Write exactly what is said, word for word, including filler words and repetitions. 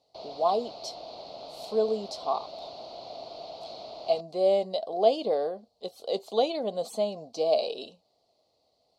white frilly top. And then later, it's it's later in the same day,